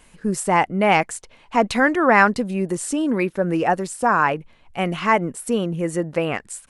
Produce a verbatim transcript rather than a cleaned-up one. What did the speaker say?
who sat next, had turned around to view the scenery from the other side and hadn't seen his advance.